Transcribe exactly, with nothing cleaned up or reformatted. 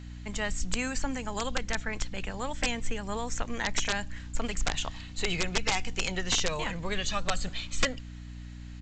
and just do something a little bit different to make it a little fancy, a little something extra, something special. So you're going to be back at the end of the show, yeah. and we're going to talk about some, some